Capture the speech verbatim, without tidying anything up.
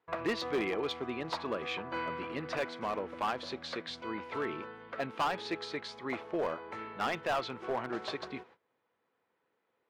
This video is for the installation of the Intex model five six six three three and five six six three four nine thousand four hundred sixty